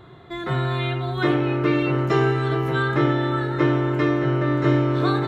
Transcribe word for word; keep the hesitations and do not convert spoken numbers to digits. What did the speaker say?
And I'm waiting through the fire.